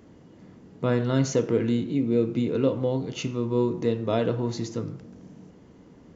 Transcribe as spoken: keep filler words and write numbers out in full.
by line separately it will be a lot more achievable than by the whole system